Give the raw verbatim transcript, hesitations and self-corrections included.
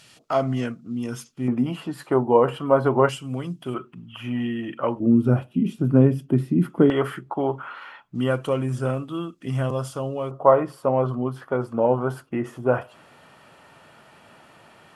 A minha minhas playlists que eu gosto, mas eu gosto muito de alguns artistas, né, específico, aí eu fico me atualizando em relação a quais são as músicas novas que esses artistas